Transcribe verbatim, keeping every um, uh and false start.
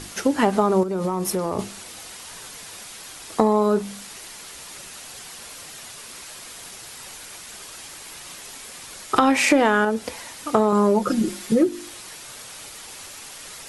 初排放的我有点忘记了。呃，啊是呀，呃，我可能嗯。